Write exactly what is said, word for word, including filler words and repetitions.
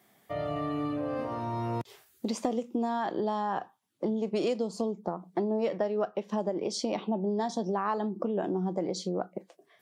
رسالتنا للي بإيده سلطة إنه يقدر يوقف هذا الإشي، إحنا بنناشد العالم كله إنه هذا الإشي يوقف.